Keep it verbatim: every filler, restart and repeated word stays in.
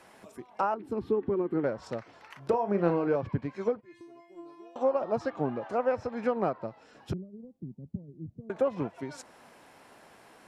alza sopra la traversa, dominano gli ospiti che colpiscono con la, la seconda traversa di giornata. Sulla ribattuta poi il solito Zuffi